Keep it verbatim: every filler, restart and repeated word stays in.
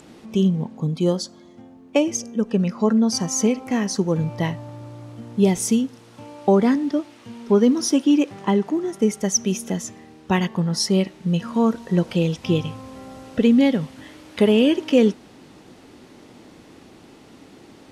continuo con Dios es lo que mejor nos acerca a su voluntad. Y así, orando, podemos seguir algunas de estas pistas para conocer mejor lo que Él quiere. Primero, creer que el